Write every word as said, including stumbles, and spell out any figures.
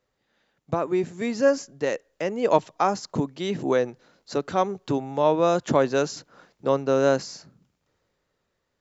but with reasons that any of us could give when succumb to moral choices nonetheless